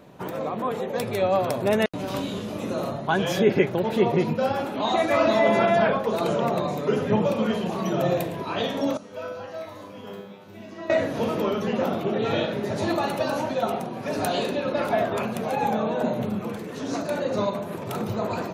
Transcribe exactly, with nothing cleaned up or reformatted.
한 번씩 뺄게요. 네네. 반칙, 도핑. 자체를 많이 빼놨습니다. 그래서 예를 들어 안 되면 순식간에 저 암기가 많이